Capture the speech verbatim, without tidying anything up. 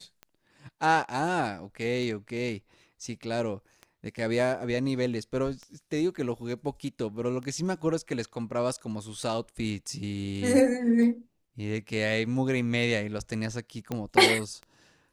Ah, ah, ok, ok. Sí, claro, de que había, había niveles, pero s- te digo que lo jugué poquito, pero lo que sí me acuerdo es que les comprabas como sus outfits Sí, y, sí, sí, y de que hay mugre y media y los tenías aquí como todos.